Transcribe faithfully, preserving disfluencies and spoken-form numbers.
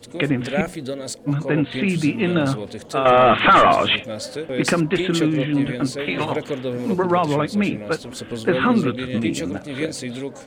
get him then see the inner uh, Farage become disillusioned and peel off, rather like me, but there's hundreds of me in that.